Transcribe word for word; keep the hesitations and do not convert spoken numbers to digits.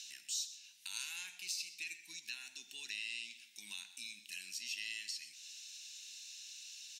Há que se ter cuidado, porém, com a intransigência.